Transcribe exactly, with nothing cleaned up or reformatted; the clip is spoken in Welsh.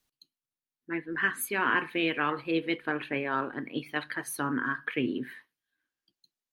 Mae fy mhasio arferol hefyd fel rheol yn eithaf cyson a cryf.